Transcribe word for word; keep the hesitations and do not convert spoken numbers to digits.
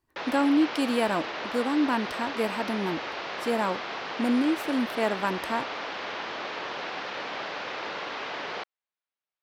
गावनि केरियारआव गोबां बान्था देरहादोंमोन, जेराव मोननै फिल्मफेयार बान्था।